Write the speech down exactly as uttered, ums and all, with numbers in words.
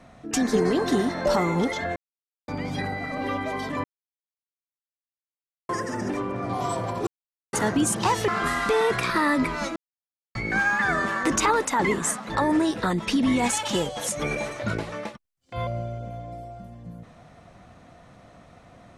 Tinky Winky, Po. Teletubbies every big hug. The Teletubbies, only on P B S Kids.